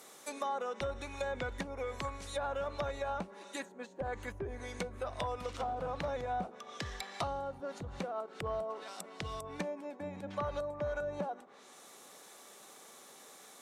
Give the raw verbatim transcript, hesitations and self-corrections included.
Arada dinleme yüreğim yaramaya, geçmişteki sevgimizi ol karamaya. Azıcık yatla, beni benim anılara yat.